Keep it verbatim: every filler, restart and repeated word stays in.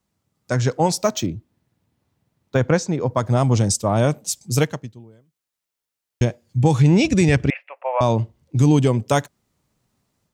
Takže on stačí. To je presný opak náboženstva. A ja zrekapitulujem, že Boh nikdy nepristupoval k ľuďom tak,